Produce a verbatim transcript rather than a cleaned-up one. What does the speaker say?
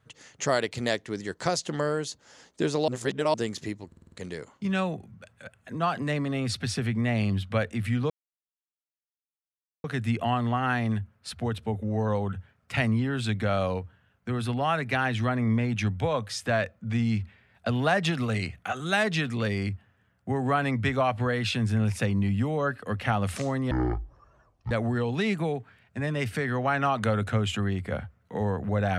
try to connect with your customers. There's a lot of things people can do. You know, not naming any specific names, but if you look, look at the online sportsbook world ten years ago, there was a lot of guys running major books that the allegedly, allegedly were running big operations in, let's say, New York or California that were illegal, and then they figure, why not go to Costa Rica or whatever?